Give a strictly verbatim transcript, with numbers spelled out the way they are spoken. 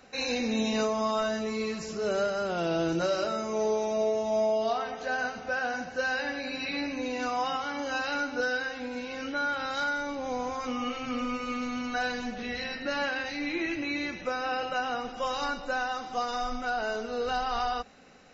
ولسانا وشفتين وهديناه النجدين فلا اقتحم العقبة